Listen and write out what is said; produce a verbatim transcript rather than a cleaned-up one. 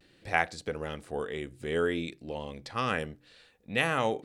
Pact has been around for a very long time. Now,